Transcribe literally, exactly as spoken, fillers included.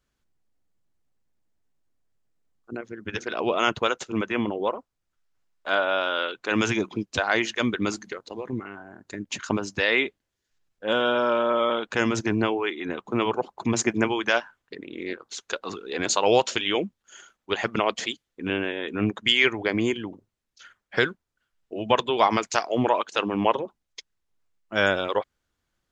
انا في البدايه، في الاول انا اتولدت في المدينه المنوره. آه كان المسجد، كنت عايش جنب المسجد يعتبر، ما كانش خمس دقايق. آه كان المسجد النبوي، يعني كنا بنروح المسجد النبوي ده يعني، يعني صلوات في اليوم، ونحب نقعد فيه لأن- لأنه كبير وجميل وحلو. وبرضه عملت عمرة أكتر من مرة. آه